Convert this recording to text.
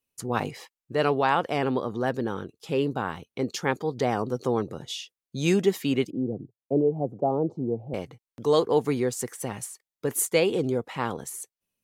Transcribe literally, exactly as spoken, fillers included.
wife. Then a wild animal of Lebanon came by and trampled down the thorn bush. You defeated Edom, and it has gone to your head. Gloat over your success, but stay in your palace.